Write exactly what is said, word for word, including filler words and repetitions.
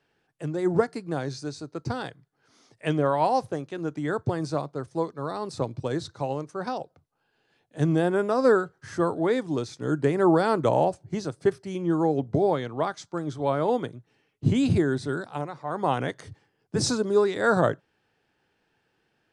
And they recognized this at the time. And they're all thinking that the airplane's out there floating around someplace calling for help. And then another shortwave listener, Dana Randolph, he's a fifteen-year-old boy in Rock Springs, Wyoming. He hears her on a harmonic. This is Amelia Earhart.